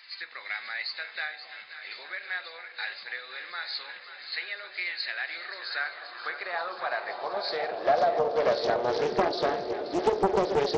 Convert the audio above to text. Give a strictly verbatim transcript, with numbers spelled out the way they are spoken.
Este programa estatal, el gobernador Alfredo del Mazo señaló que el salario rosa fue creado para reconocer la labor de las amas de casa y que pocas veces